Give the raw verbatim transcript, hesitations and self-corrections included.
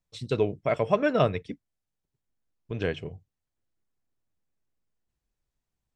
진짜 너무 약간 화면 나는 느낌? 뭔지 알죠?